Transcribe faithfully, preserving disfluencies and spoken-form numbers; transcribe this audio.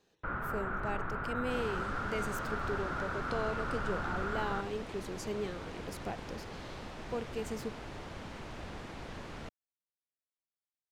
Fue un parto que me desestructuró un poco todo lo que yo hablaba, incluso enseñaba de los partos, porque se